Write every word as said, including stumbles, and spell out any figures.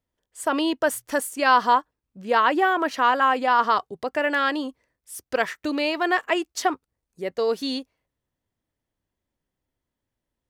समीपस्थस्याः व्यायामशालायाः उपकरणानि स्प्रष्टुमेव न ऐच्छम्, यतो हि